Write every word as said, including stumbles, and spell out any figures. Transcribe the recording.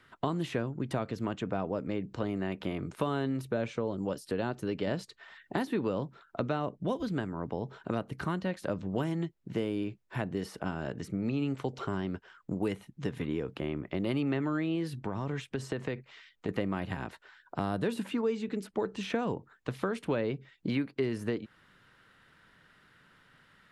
On the show, we talk as much about what made playing that game fun, special, and what stood out to the guest, as we will about what was memorable about the context of when they had this uh, this meaningful time with the video game, and any memories, broad or specific, that they might have. Uh, there's a few ways you can support the show. The first way you is that